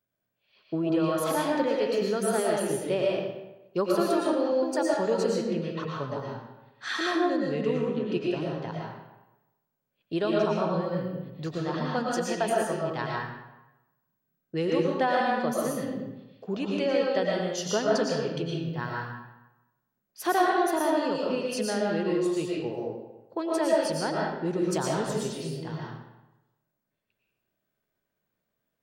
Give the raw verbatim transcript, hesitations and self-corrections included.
오히려 사람들에게 둘러싸여 있을 때 역설적으로 혼자 버려진 느낌을 받거나 한없는 외로움을 느끼기도 합니다. 이런 경험은 누구나 한 번쯤 해봤을 겁니다. 외롭다는 것은 고립되어 있다는 주관적인 느낌입니다. 사람은 사람이 옆에 있지만 외로울 수 있고 혼자 있지만 외롭지 않을 수도 있습니다.